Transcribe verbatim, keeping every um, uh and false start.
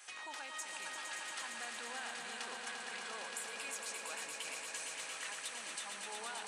포괄책은 한반도와 미국 그리고 세계 소식과 함께 각종 정보와